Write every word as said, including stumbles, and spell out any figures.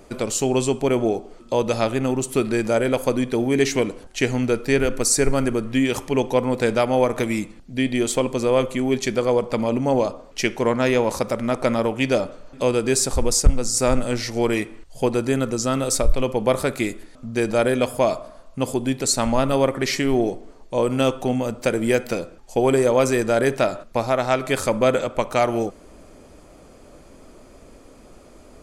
تر څو ورځو پورې وو او د هغې نه وروسته د ادارې لخوا دوی ته وویل شول چې هم د تیر په سیر باندې به دوی خپلو کارونو ته ادامه ورکوي. دوی د یو سوال په جواب کې وویل چې دغه ورته معلومه وه چې کرونا یوه خطرناکه ناروغي ده او د دې څخه به څنګه ځان ژغوري، خو د دې نه د ځان ساتلو په برخه کې د ادارې لخوا نه خو دوی ته سامان ورکړی شوی وو او نه کوم تربیت، خو ولې یوازې ادارې ته په هر حال کې خبر پکار وو.